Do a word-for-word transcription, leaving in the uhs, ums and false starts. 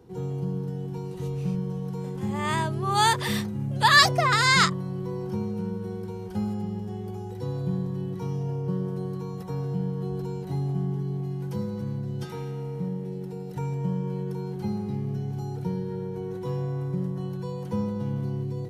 ああ、もうバカ。